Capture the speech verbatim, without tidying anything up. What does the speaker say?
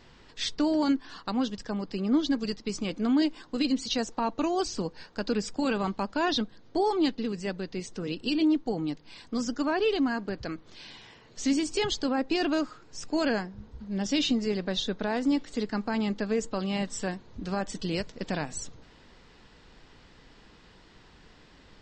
что он, а может быть, кому-то и не нужно будет объяснять, но мы увидим сейчас по опросу, который скоро вам покажем, помнят люди об этой истории или не помнят. Но заговорили мы об этом в связи с тем, что, во-первых, скоро, на следующей неделе большой праздник, телекомпания эн тэ вэ исполняется двадцать лет, это раз.